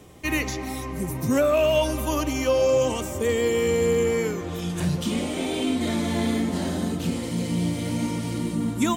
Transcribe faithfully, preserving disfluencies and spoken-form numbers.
You've proven yourself again and again. You